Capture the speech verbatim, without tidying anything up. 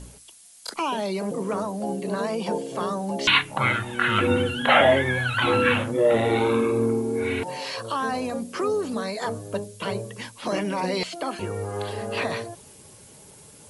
I am ground and I have found I improve my appetite when I stuff you.